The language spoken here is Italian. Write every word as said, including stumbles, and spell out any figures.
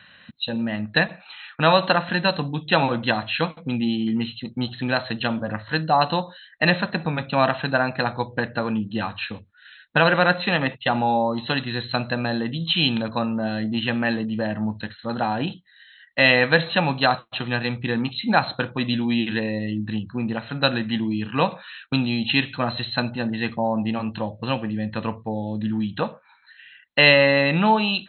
inizialmente. Una volta raffreddato buttiamo il ghiaccio, quindi il mixing glass è già ben raffreddato, e nel frattempo mettiamo a raffreddare anche la coppetta con il ghiaccio. Per la preparazione mettiamo i soliti sessanta millilitri di gin con i dieci millilitri di vermouth extra dry, e versiamo ghiaccio fino a riempire il mixing glass per poi diluire il drink, quindi raffreddarlo e diluirlo, quindi circa una sessantina di secondi, non troppo, sennò poi diventa troppo diluito. E noi